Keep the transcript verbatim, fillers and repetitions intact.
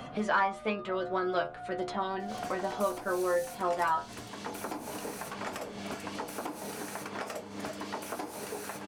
His eyes thanked her with one look for the tone or the hope her words held out.